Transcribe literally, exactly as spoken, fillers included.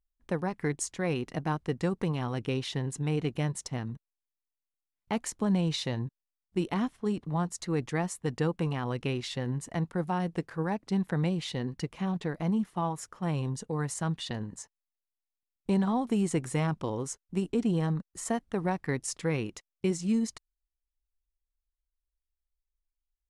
the record straight about the doping allegations made against him. Explanation: the athlete wants to address the doping allegations and provide the correct information to counter any false claims or assumptions. In all these examples, the idiom, "set the record straight," is used